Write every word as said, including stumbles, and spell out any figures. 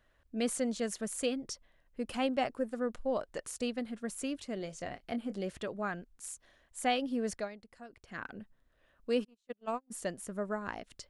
Messengers were sent, who came back with the report that Stephen had received her letter and had left at once, saying he was going to Coketown, where he should long since have arrived.